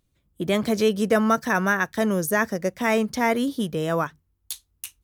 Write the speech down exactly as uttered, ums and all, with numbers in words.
Idan ka je gidan Makama a Kano za ka ga kayan tarihi da yawa.